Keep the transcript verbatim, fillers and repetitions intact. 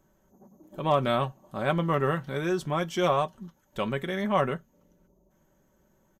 Come on now. I am a murderer. It is my job. Don't make it any harder.